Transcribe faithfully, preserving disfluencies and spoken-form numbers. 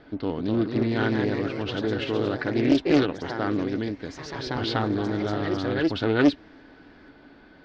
Negli ultimi anni ero responsabile solo dell'Accademia di Spesaro, quest'anno ovviamente passando nella responsabilità di